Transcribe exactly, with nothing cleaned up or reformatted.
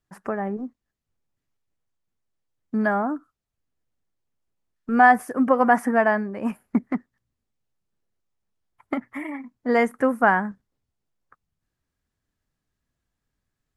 por ahí. No, más, un poco más grande. La estufa.